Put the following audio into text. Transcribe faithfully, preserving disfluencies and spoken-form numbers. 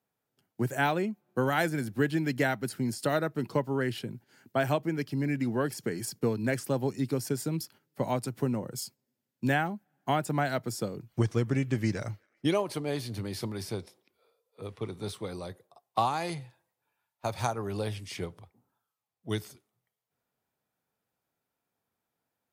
With Ally, Verizon is bridging the gap between startup and corporation by helping the community workspace build next-level ecosystems for entrepreneurs. Now, on to my episode with Liberty DeVito. You know what's amazing to me? Somebody said, uh, put it this way, like, I have had a relationship with